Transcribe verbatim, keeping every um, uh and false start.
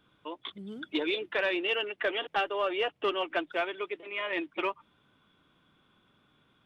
uh-huh. y había un carabinero en el camión, estaba todo abierto, no alcancé a ver lo que tenía adentro.